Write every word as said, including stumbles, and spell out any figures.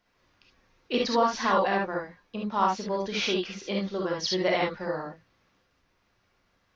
It was, however, impossible to shake his influence with the emperor.